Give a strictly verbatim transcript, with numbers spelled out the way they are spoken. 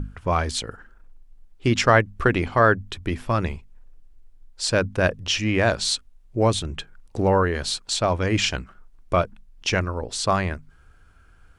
advisor. He tried pretty hard to be funny, said that G S wasn't glorious salvation, but general science.